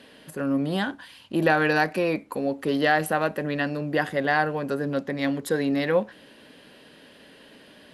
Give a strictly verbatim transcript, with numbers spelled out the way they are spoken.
gastronomía y la verdad que como que ya estaba terminando un viaje largo, entonces no tenía mucho dinero